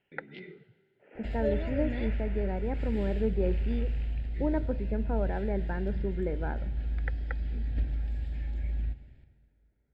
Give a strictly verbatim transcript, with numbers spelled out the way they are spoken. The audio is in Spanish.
Establecido en Suiza, llegaría a promover desde allí una posición favorable al bando sublevado.